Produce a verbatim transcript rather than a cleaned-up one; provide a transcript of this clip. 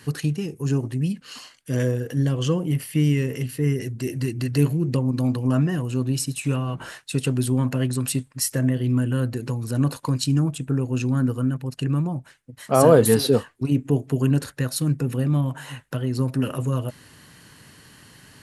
Votre idée aujourd'hui, euh, l'argent, il fait, il fait des, des- des- des routes dans, dans, dans la mer. Aujourd'hui, si tu as, si tu as besoin, par exemple, si, si ta mère est malade dans un autre continent, tu peux le rejoindre à n'importe quel moment. Ah Ça, ouais, bien ce- sûr. oui, pour, pour une autre personne, peut vraiment, par exemple, avoir